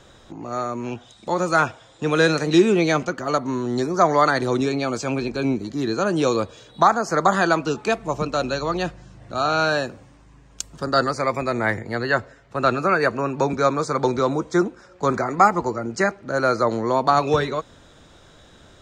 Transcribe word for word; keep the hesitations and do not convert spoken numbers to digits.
mà bóc thắt ra. Nhưng mà lên là thanh lý cho anh em, tất cả là những dòng loa này thì hầu như anh em là xem cái kênh cái kỳ để rất là nhiều rồi. Bát nó sẽ là bát hai mươi lăm từ kép vào phân tần đây các bác nhé. Đây, phân tần nó sẽ là phân tần này, anh em thấy chưa? Phân tần nó rất là đẹp luôn, bông tiêu âm nó sẽ là bông tiêu âm mút trứng, còn cán bát và cổ cán chét đây là dòng loa ba way có.